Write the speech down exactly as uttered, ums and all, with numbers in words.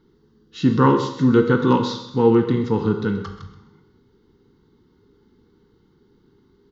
She browsed through the catalogues while waiting for her turn.